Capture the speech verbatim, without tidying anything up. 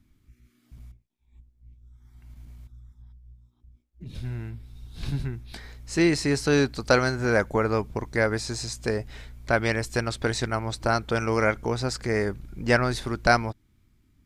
Ujú. Sí, sí, estoy totalmente de acuerdo porque a veces este también este nos presionamos tanto en lograr cosas que ya no disfrutamos.